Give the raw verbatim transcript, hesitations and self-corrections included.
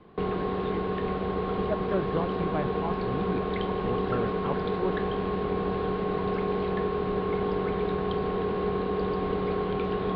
This episode is brought to you by Fox Media, for outsourcing.